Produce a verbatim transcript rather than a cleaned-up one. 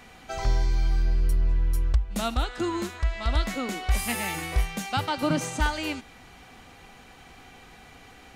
Mamaku, mamaku. Bapak Guru Salim.